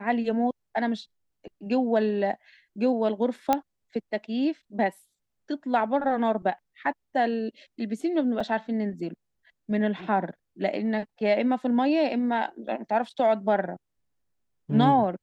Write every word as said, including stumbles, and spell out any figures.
علي يموت، انا مش جوه ال... جوه الغرفه في التكييف بس، تطلع بره نار بقى، حتى ال- البسين ما بنبقاش عارفين ننزله من الحر، لانك يا اما في الميه يا اما ما تعرفش تقعد بره، امم نار.